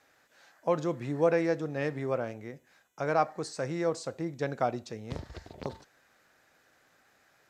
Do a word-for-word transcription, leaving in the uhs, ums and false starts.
और जो व्यूअर है या जो नए व्यूअर आएंगे, अगर आपको सही और सटीक जानकारी चाहिए तो